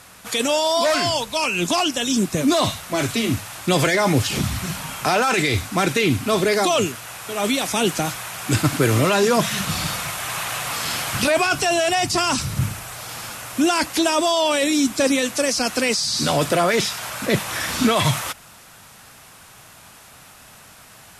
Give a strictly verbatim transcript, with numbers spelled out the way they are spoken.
Que no. Gol. Gol, gol del Inter. No, Martín, nos fregamos. Alargue, Martín, nos fregamos. Gol, pero había falta. Pero no la dio. Rebate derecha. La clavó el Inter y el tres a tres. No, otra vez. No.